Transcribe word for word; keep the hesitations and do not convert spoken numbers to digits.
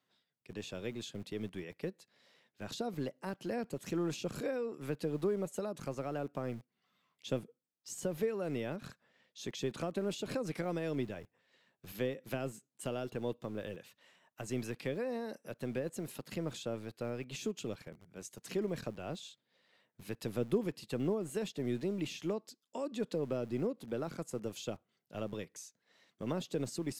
כדי שהרגל שלכם תהיה מדויקת, ועכשיו לאט לאט תתחילו לשחרר, ותרדו עם הצלד חזרה לאלפיים. עכשיו, סביר להניח, שכשהתחלתם לשחרר זה קרה מהר מדי, ו- ואז צללתם עוד פעם לאלף. אז אם זה קרה, אתם בעצם מפתחים עכשיו את הרגישות שלכם, ואז תתחילו מחדש, ותוודאו ותתאמנו על זה שאתם יודעים לשלוט עוד יותר בעדינות בלחץ הדוושה על הברקס. ממש תנסו